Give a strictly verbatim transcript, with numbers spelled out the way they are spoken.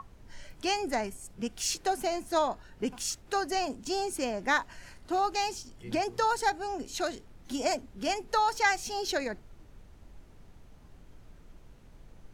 現在歴史と戦争、歴史と人生が桃源幻冬舎文書幻冬舎新書より